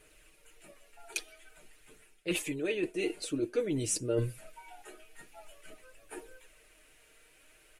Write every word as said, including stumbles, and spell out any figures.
Elle fut noyautée sous le communisme.